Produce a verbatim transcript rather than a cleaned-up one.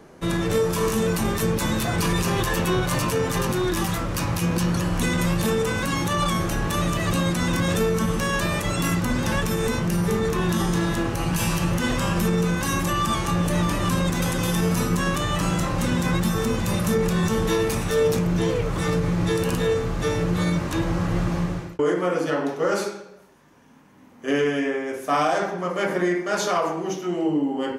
Ημέρες διακοπές. Ε, θα έχουμε μέχρι μέσα Αυγούστου